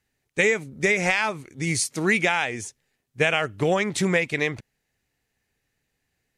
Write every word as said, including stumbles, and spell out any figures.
They have they have these three guys that are going to make an impact.